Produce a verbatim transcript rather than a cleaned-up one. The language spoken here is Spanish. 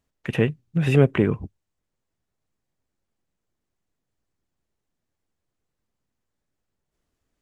¿Cachai? No sé si me explico.